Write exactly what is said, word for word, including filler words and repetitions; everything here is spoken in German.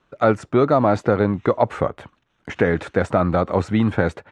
als Bürgermeisterin geopfert, stellt der Standard aus Wien fest.